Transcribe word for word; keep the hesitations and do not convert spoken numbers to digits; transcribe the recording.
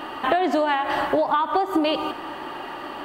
जो है वो आपस में